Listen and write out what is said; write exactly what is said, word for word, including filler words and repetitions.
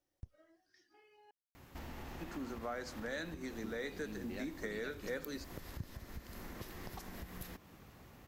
To the wise man he related in detail every